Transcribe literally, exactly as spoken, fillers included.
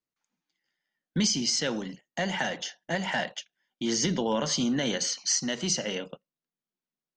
Mi s-yessawel: A lḥaǧ, a lḥaǧ, yezzi-d ɣur-s yenna-as: Snat i sɛiɣ.